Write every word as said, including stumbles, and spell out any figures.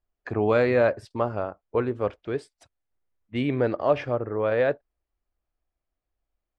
رواية اسمها أوليفر تويست. دي من أشهر الروايات.